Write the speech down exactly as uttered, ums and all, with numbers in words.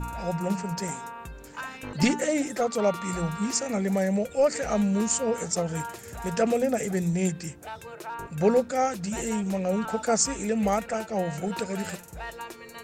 go Bloemfontein D A e tla tswela pele go buisana le maemo ohle a mmuso go etsa gore letamo lena e be nnete boloka D A Mangaung Caucus e le matla ka go vouta ka dikgetho